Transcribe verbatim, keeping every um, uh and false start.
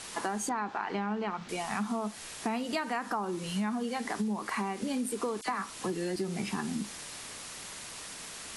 到下巴，两两边，然后反正一定要给它搞匀，然后一定要给它抹开，面积够大，我觉得就没啥问题。